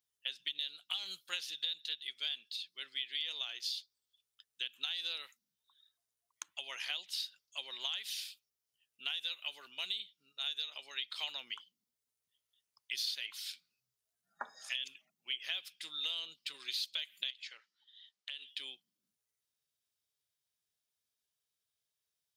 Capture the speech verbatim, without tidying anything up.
has been an unprecedented event where we realize that neither our health, our life, neither our money, neither our economy is safe. And we have to learn to respect nature and to